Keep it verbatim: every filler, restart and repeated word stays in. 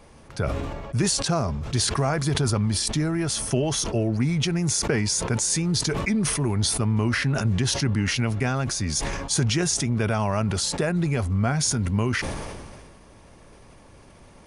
This term describes it as a mysterious force or region in space that seems to influence the motion and distribution of galaxies, suggesting that our understanding of mass and motion